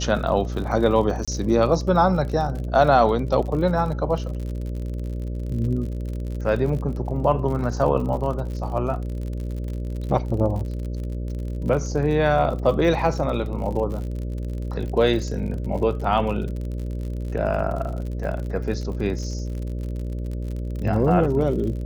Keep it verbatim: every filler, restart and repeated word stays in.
او في الحاجه اللي هو بيحس بيها غصب عنك، يعني انا او انت وكلنا يعني كبشر. فدي ممكن تكون برضو من مساوئ الموضوع ده، صح ولا لا؟ صح طبعا. بس هي طب ايه الحسنه اللي في الموضوع ده؟ الكويس ان في موضوع التعامل ك ك كفيس تو فيس، يعني هو عارف